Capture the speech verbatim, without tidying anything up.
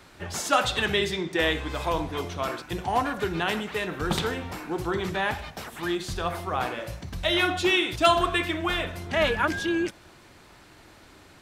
Such an amazing day with the Harlem Globetrotters. In honor of their ninetieth anniversary, we're bringing back Free Stuff Friday. Hey, yo, Cheese, tell them what they can win. Hey, I'm Cheese.